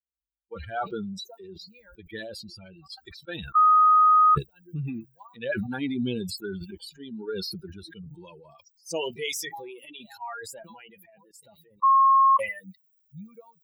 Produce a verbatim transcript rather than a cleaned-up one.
what happens is the gas inside is expands. Mm-hmm. And at ninety minutes, there's an extreme risk that they're just going to blow up. So basically, any cars that might have had this stuff in and